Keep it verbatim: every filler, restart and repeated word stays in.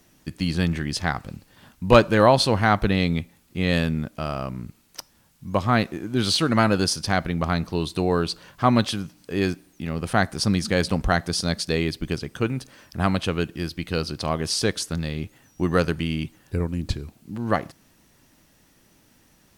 that these injuries happen. But they're also happening in um, behind. There's a certain amount of this that's happening behind closed doors. How much of is you know the fact that some of these guys don't practice the next day is because they couldn't, and how much of it is because it's August sixth and they would rather be. They don't need to. Right.